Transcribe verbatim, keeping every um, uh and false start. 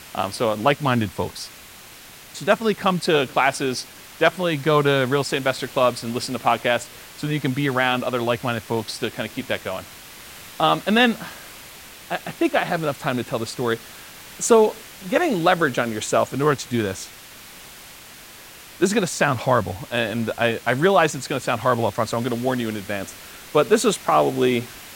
Um, so like-minded folks. So definitely come to classes, definitely go to real estate investor clubs and listen to podcasts so that you can be around other like-minded folks to kind of keep that going. Um, and then I, I think I have enough time to tell the story. So getting leverage on yourself in order to do this, this is going to sound horrible. And I, I realize it's going to sound horrible up front, so I'm going to warn you in advance. But this was probably